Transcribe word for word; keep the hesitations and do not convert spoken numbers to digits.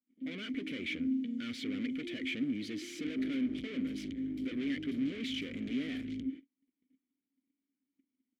On application, our ceramic protection uses silicone polymers that react with moisture in the air.